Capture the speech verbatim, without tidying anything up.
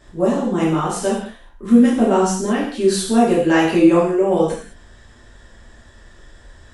"Well, my master, remember last night you swaggered like a young lord."